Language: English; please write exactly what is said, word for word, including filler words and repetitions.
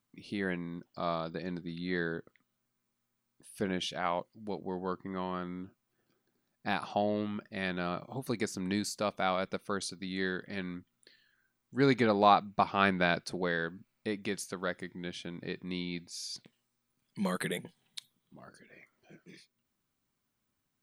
here in uh, the end of the year, finish out what we're working on at home, and uh, hopefully get some new stuff out at the first of the year, and really get a lot behind that to where it gets the recognition it needs. Marketing. Marketing.